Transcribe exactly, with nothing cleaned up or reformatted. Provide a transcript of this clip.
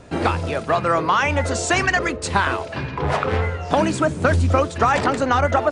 Got you, brother of mine. It's the same in every town. Ponies with thirsty throats, dry tongues, and not a drop of